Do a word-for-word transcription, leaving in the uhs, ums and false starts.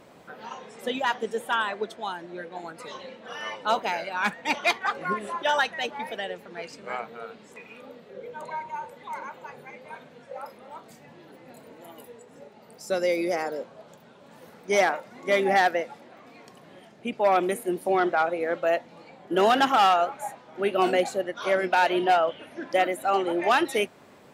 So you have to decide which one you're going to. Okay, all right. Y'all like, thank you for that information. Uh-huh. So there you have it. Yeah, there you have it. People are misinformed out here, but knowing the hogs, we're going to make sure that everybody know that it's only one ticket.